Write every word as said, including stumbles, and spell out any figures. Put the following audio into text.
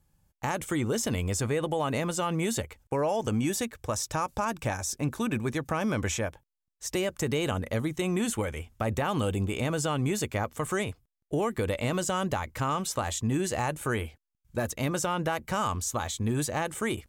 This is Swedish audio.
Ad-free listening is available on Amazon Music for all the music plus top podcasts included with your Prime membership. Stay up to date on everything newsworthy by downloading the Amazon Music app for free or go to amazon.com slash news ad free. That's amazon.com slash news ad free